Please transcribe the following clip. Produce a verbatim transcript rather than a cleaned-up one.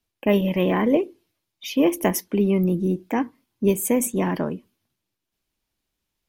Kaj reale ŝi estas plijunigita je ses jaroj.